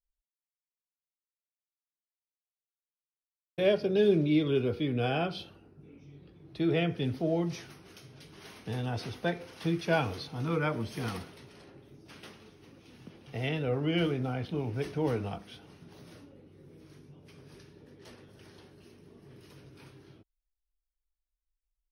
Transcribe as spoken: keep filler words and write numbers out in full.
The afternoon yielded a few knives, two Hampton Forge, and I suspect two Chinas. I know that was China. And a really nice little Victorinox.